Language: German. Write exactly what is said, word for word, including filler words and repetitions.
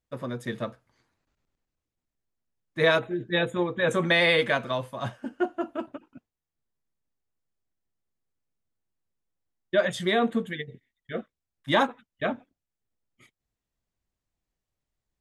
davon erzählt habe. Der, der so, der so mega drauf war. Ja, ist schwer und tut weh. Ja, ja, ja.